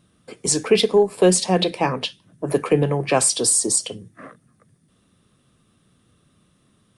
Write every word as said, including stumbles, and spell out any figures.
is a critical first-hand account of the criminal justice system.